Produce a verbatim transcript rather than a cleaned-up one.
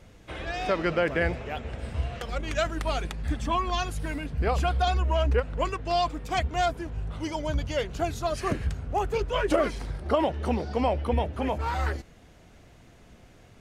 Have a good night, Dan. Yeah. I need everybody. Control the line of scrimmage, yep. Shut down the run, yep. Run the ball, protect Matthew. We gonna win the game. Trenches on three. One, two, three. Trench. Come on, come on, come on, come on, come on.